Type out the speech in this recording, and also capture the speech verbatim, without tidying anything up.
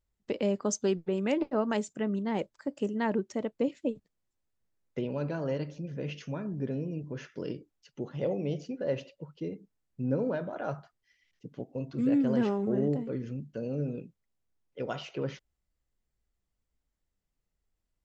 é, cosplay bem melhor, mas pra mim, na época, aquele Naruto era perfeito. Tem uma galera que investe uma grana em cosplay. Tipo, realmente investe, porque não é barato. Tipo, quando tu vê Hum, aquelas não, verdade. roupas juntando, eu acho que eu acho